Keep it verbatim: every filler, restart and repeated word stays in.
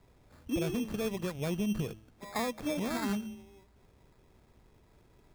But I think today we'll get right into it. Okay, yeah. Tom.